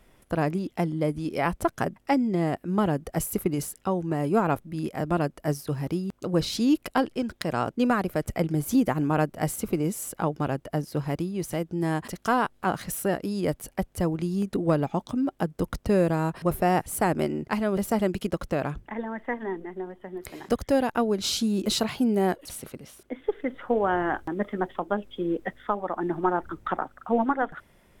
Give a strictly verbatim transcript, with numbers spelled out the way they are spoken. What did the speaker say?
الأسترالي الذي اعتقد أن مرض السفلس أو ما يعرف بمرض الزهري وشيك الانقراض. لمعرفة المزيد عن مرض السفلس أو مرض الزهري يسعدنا التقاء أخصائية التوليد والعقم الدكتورة وفاء سامن. أهلا وسهلا بك دكتورة. أهلا وسهلا. أهلا وسهلا سلام. دكتورة، أول شيء اشرحي لنا السفلس. السفلس هو مثل ما تفضلتي تصوروا أنه مرض انقراض، هو مرض